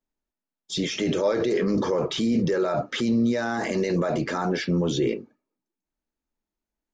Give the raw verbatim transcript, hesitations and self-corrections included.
Sie steht heute im Cortile della Pigna in den Vatikanischen Museen.